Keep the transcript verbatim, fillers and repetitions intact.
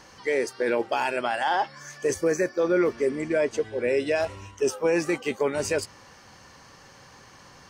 ¿Qué es? Pero Bárbara, después de todo lo que Emilio ha hecho por ella, después de que conoce a su